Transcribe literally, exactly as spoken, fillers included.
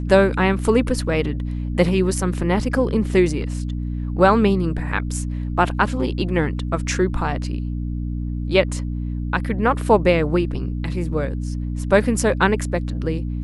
though I am fully persuaded that he was some fanatical enthusiast, well-meaning perhaps, but utterly ignorant of true piety. Yet I could not forbear weeping at his words, spoken so unexpectedly